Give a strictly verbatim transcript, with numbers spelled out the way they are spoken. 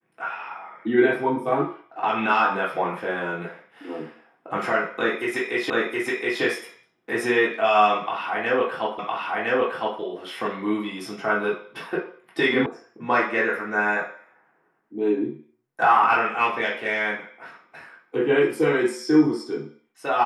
You an F one fan? I'm not an F one fan. No. I'm trying to like. Is it? It's like. Is it? It's just. Is it? Um. I know a couple. I know a couple from movies. I'm trying to dig in. Might get it from that. Maybe. Uh, I don't. I don't think I can. Okay, so it's Silverstone. So